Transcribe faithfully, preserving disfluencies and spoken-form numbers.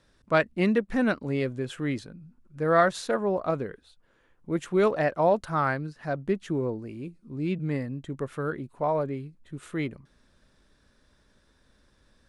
But independently of this reason, there are several others, which will at all times habitually lead men to prefer equality to freedom.